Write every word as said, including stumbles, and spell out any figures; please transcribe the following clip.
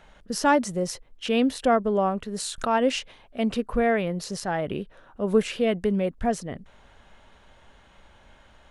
Besides this, James Starr belonged to the Scottish Antiquarian Society, of which he had been made president.